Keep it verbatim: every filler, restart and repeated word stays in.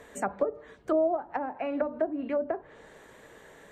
Support. तो end of the video तक